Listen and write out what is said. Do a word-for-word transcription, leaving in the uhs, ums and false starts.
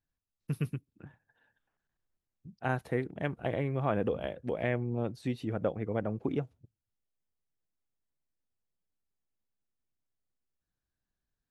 À thế em anh anh có hỏi là đội bộ em ờ, duy trì hoạt động thì có phải đóng quỹ không?